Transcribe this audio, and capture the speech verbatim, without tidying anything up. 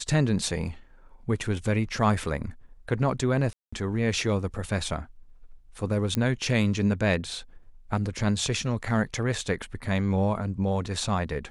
tendency, which was very trifling, could not do anything to reassure the professor, for there was no change in the beds, and the transitional characteristics became more and more decided.